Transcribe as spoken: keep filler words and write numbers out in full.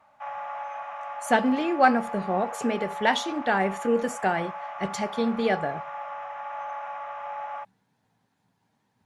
Suddenly, one of the hawks made a flashing dive through the sky, attacking the other.